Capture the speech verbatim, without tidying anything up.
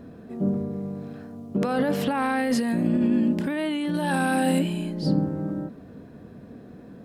Butterflies and pretty lies.